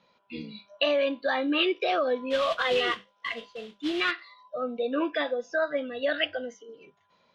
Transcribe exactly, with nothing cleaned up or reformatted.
Eventualmente volvió a la Argentina, donde nunca gozó de mayor reconocimiento.